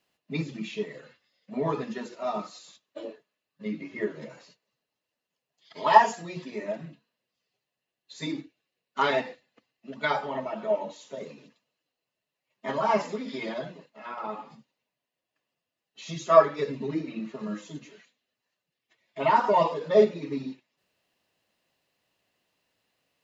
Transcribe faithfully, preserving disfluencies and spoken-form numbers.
needs to be shared. More than just us need to hear this. Last weekend, see, I had got one of my dogs spayed. And last weekend, uh, she started getting bleeding from her sutures. And I thought that maybe the